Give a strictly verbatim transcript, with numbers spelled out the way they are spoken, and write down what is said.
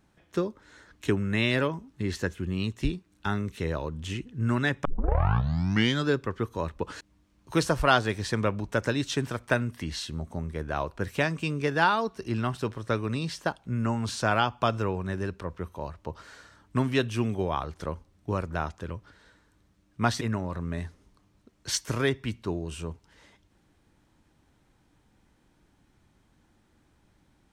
che un nero negli Stati Uniti, anche oggi, non è meno del proprio corpo. Questa frase che sembra buttata lì c'entra tantissimo con Get Out, perché anche in Get Out il nostro protagonista non sarà padrone del proprio corpo. Non vi aggiungo altro, guardatelo, ma è enorme, strepitoso.